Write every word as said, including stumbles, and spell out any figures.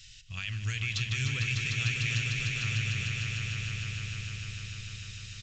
I'm ready to do anything I can.